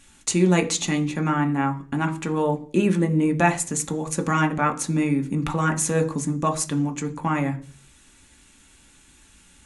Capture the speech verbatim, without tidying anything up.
Too late to change her mind now, and after all, Evelyn knew best as to what a bride about to move in polite circles in Boston would require.